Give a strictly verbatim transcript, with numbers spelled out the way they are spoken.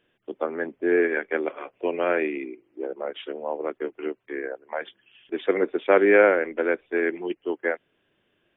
totalmente aquela zona e, e ademais é unha obra que eu creo que, ademais de ser necesaria, embelece moito que